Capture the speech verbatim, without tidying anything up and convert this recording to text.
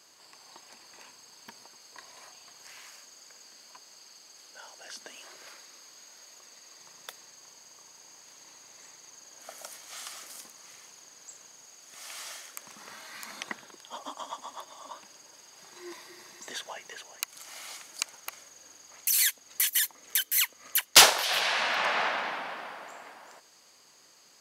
Oh, that's them. Oh, oh, oh, oh, oh. This way, this way.